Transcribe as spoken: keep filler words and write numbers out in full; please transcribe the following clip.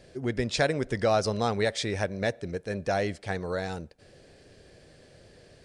We'd been chatting with the guys online. We actually hadn't met them, but then Dave came around